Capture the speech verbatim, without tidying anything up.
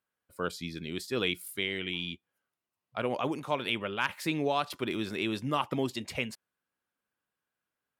first season. It was still a fairly, I don't, I wouldn't call it a relaxing watch, but it was, it was not the most intense.